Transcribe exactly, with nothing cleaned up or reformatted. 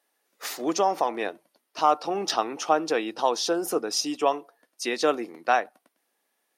服装方面，他通常穿着一套深色的西装，结着领带。